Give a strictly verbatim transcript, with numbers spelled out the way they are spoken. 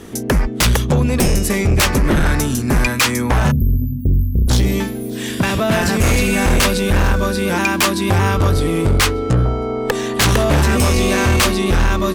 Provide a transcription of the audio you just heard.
오늘은 생각이 많이 나네요. 아버지 아버지 아버지 아버지 아버지 아버지 아버지 아버지 아버지